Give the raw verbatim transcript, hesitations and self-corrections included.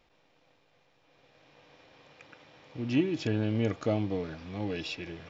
удивительный мир камбалы новые серии